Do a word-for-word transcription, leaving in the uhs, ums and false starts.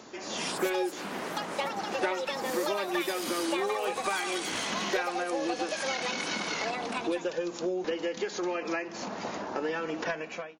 Screw. Don't, providing you don't go right banging down there with the, with the hoof wall. They're just the right length and they only penetrate.